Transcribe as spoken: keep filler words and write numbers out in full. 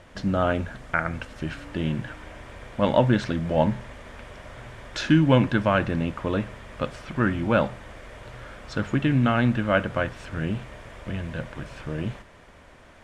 nine and fifteen. Well, obviously one. two won't divide unequally, but three will. So if we do nine divided by three, we end up with three.